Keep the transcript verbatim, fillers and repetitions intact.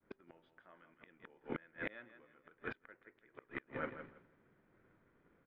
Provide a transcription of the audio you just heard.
is the most common in both men and women, but this particularly in women.